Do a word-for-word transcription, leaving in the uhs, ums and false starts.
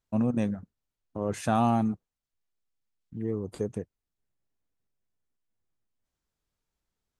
सोनू निगम और शान, ये होते थे।